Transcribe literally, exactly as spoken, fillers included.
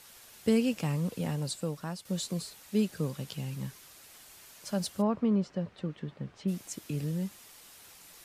Begge gange i Anders Fogh Rasmussens V K-regeringer. Transportminister to tusind og ti til elleve,